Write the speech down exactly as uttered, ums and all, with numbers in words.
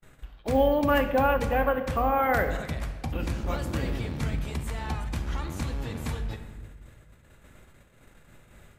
Oh my god, the guy by the car! Okay. Let's break it, break it down. I'm slipping, slipping.